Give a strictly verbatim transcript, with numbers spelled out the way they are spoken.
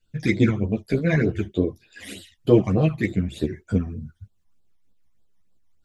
って議論が持ってるぐらいはちょっとどうかなっていう気もしてる。うん